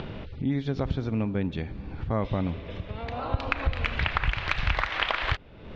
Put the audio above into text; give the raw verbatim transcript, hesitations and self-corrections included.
i że zawsze ze mną będzie. Chwała Panu.